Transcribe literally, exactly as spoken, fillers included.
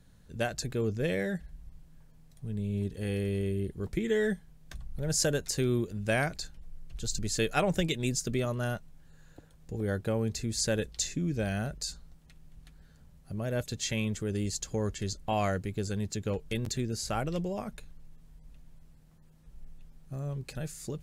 that to go there. We need a repeater. I'm gonna set it to that just to be safe. I don't think it needs to be on that, but we are going to set it to that. I might have to change where these torches are because I need to go into the side of the block. Um, can I flip